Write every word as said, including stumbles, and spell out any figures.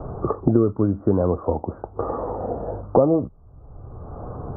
dove posizioniamo il focus. Quando